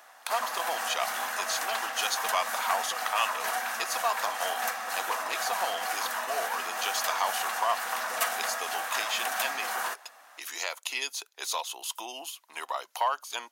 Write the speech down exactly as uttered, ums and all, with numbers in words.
Come to Home Shopping. It's never just about the house or condo. It's about the home. And what makes a home is more than just the house or property. It's the location and neighborhood. If you have kids, it's also schools, nearby parks, and